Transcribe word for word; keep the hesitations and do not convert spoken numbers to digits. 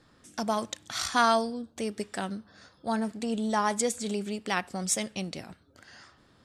about how they become one of the largest delivery platforms in India.